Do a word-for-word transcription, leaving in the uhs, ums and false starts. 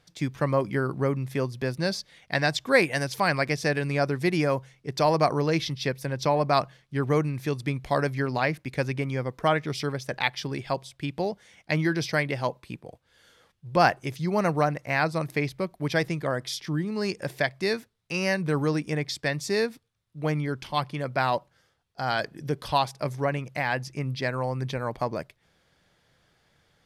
to promote your Road and Fields business. And that's great. And that's fine. Like I said in the other video, it's all about relationships and it's all about your Road and Fields being part of your life because, again, you have a product or service that actually helps people and you're just trying to help people. But if you want to run ads on Facebook, which I think are extremely effective and they're really inexpensive when you're talking about uh, the cost of running ads in general in the general public.